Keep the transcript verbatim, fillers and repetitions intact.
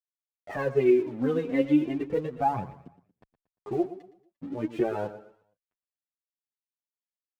has a really edgy, independent vibe. Cool. Which, uh,